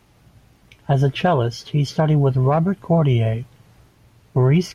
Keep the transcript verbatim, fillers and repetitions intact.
As a cellist he studied with Robert Cordier, Maurice